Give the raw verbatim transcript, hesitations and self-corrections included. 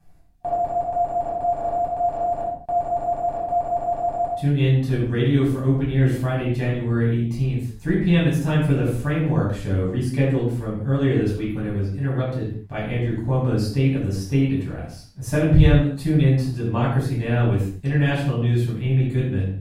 Tune in to Radio for Open Ears Friday, January eighteenth. three p.m. it's time for the Framework Show, rescheduled from earlier this week when it was interrupted by Andrew Cuomo's State of the State address. At seven p.m., tune in to Democracy Now! With international news from Amy Goodman.